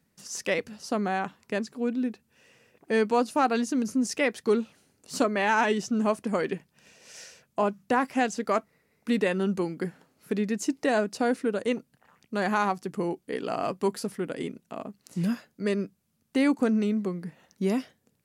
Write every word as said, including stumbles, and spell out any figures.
skab, som er ganske ryddeligt. Øh, bortset fra, der er ligesom en sådan skabsgulv, som er i sådan en hoftehøjde. Og der kan altså godt blive dannet en bunke. Fordi det er tit der, tøj flytter ind, når jeg har haft det på, eller bukser flytter ind. Og... Ja. Men det er jo kun den ene bunke. Ja.